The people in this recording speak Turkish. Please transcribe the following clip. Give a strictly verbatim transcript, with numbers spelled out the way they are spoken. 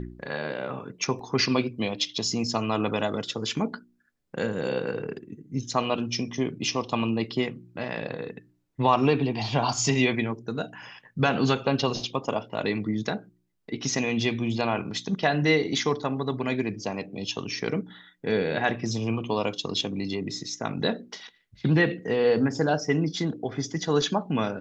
Ee, Çok hoşuma gitmiyor açıkçası insanlarla beraber çalışmak. Ee, insanların çünkü iş ortamındaki e, varlığı bile beni rahatsız ediyor bir noktada. Ben uzaktan çalışma taraftarıyım bu yüzden. İki sene önce bu yüzden ayrılmıştım. Kendi iş ortamımı da buna göre dizayn etmeye çalışıyorum. Ee, herkesin remote olarak çalışabileceği bir sistemde. Şimdi e, mesela senin için ofiste çalışmak mı